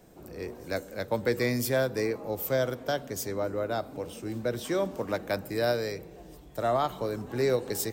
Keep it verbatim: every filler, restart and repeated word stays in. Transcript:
Eh, la, la competencia de oferta que se evaluará por su inversión, por la cantidad de trabajo, de empleo que se